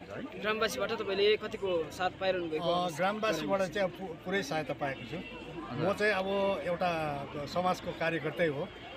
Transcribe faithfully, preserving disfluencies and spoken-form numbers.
ग्रामवासीबाट तपाईले कतिको साथ पाइरहनु भएको? ग्रामवासीबाट चाहिँ पुरै सहायता पाएको छु। म चाहिँ अब एउटा समाजको कार्यकर्तै हो।